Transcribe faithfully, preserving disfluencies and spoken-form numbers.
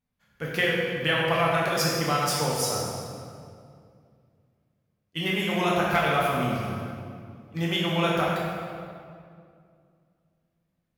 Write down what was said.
Perché abbiamo parlato anche la settimana scorsa. Il nemico vuole attaccare la famiglia. Il nemico vuole attaccare.